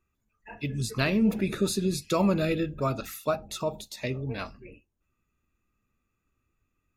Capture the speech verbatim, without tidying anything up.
It was named because it is dominated by the flat-topped Table Mountain.